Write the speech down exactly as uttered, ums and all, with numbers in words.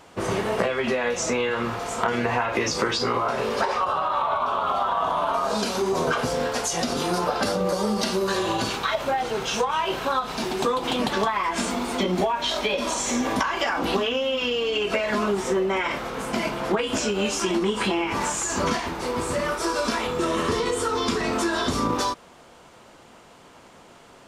Every day I see him, I'm the happiest person alive. I'd rather dry hump broken glass than watch this. I got way better moves than that. Wait till you see me pants.